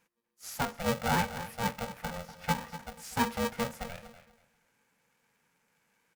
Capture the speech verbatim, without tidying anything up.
Something bright reflected from his chest with such intensity.